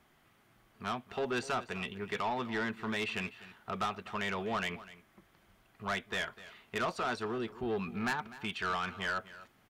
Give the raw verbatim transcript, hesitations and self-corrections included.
Well, pull this up and you'll get all of your information about the tornado warning right there. It also has a really cool map feature on here